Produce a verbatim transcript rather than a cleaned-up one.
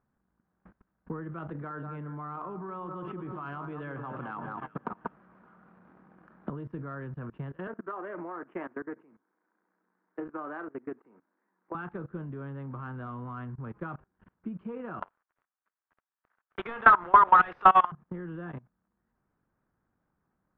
Worried about the guards game tomorrow. Oberell, those should be fine. I'll be there helping out. At least the Guardians have a chance. Isabel, they have more of a chance. They're a good team. Isabel, that is a good team. Flacco couldn't do anything behind the line. Wake up. P. Cato. He could have done more what I saw here today.